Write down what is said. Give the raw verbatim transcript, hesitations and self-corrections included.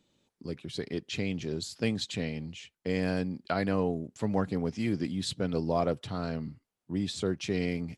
like you're saying, it changes, things change. And I know from working with you that you spend a lot of time researching